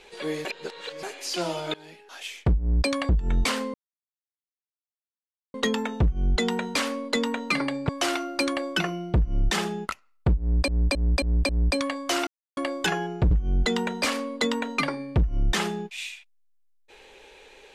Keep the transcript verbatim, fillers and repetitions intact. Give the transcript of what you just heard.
breathe, that's alright. Hush.